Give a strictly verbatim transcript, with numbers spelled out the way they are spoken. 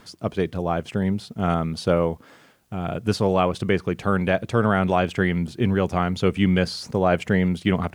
update to live streams. Um, so uh, this will allow us to basically turn da- turn around live streams in real time. So if you miss the live streams, you don't have